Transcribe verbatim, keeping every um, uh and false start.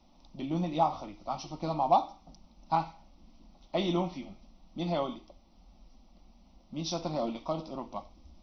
باللون الايه على الخريطه؟ تعالوا نشوفها كده مع بعض. ها اي لون فيهم؟ مين هيقول لي؟ مين شاطر هيقول لي؟ قاره اوروبا.